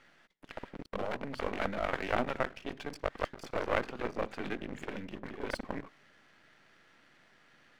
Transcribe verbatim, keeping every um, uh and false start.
Morgen soll eine Ariane-Rakete zwei weitere Satelliten für den G P S kommen.